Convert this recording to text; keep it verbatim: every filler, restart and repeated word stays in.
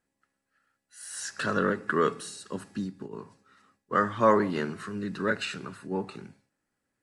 Scattered groups of people were hurrying from the direction of walking.